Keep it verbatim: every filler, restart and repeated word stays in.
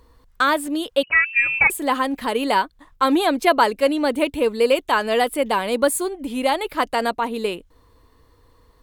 आज मी एका लहान खारीला आम्ही आमच्या बाल्कनीमध्ये ठेवलेले तांदळाचे दाणे बसून धीराने खाताना पाहिले.